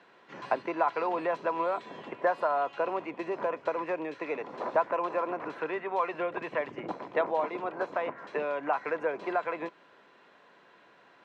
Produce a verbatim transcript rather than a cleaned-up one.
आणि ती लाकडं ओली असल्यामुळं त्या कर्म तिथे जे कर कर्मचारी नियुक्त केलेत त्या कर्मचाऱ्यांना दुसरी जी बॉडी जळत होती साईडची त्या बॉडीमधलं साईड लाकडं जळकी लाकडं घेऊन